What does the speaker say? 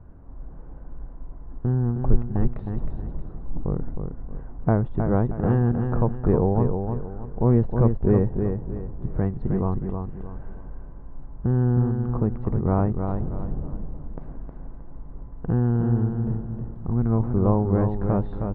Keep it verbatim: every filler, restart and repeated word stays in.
And click next, or arrows to the right, and copy all, or just copy the frames that you want. And click to the right, and I'm gonna go for low res cause